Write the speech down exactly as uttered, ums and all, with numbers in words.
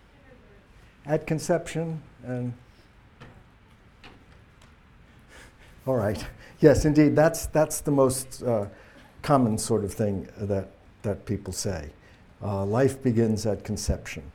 At conception, and all right, yes, indeed, that's that's the most uh, common sort of thing that that people say. Uh, life begins at conception.